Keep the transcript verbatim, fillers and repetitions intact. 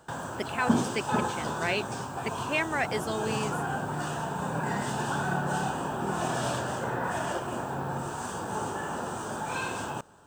The couch is the kitchen, right? The camera is always